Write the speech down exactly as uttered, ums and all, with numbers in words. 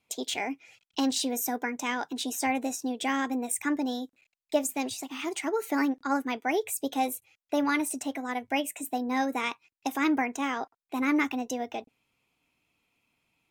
teacher, and she was so burnt out, and she started this new job in this company, gives them, she's like, I have trouble filling all of my breaks because they want us to take a lot of breaks because they know that if I'm burnt out, then I'm not going to do a good